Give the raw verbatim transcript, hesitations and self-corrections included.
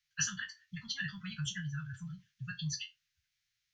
À sa retraite, il continue à être employé comme superviseur de la fonderie de Votkinsk.